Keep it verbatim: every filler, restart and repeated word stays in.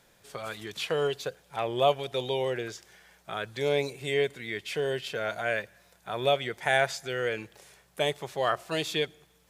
Uh, your church. I love what the Lord is uh, doing here through your church. Uh, I I love your pastor and thankful for our friendship.